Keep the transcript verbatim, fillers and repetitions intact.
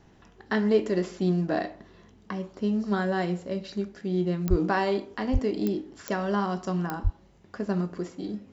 I'm late to the scene but I think Mala is actually pretty damn good but I I like to eat 小辣 or 中辣 cause I'm a pussy